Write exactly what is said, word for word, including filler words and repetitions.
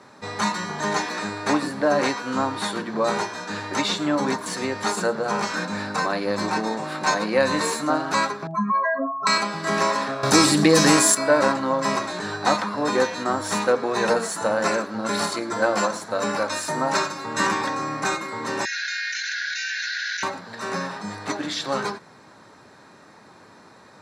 Пусть дарит нам судьба вишневый цвет в садах, моя любовь, моя весна. Пусть беды стороной обходят нас с тобой, растая вновь всегда в остатках сна. Ты пришла.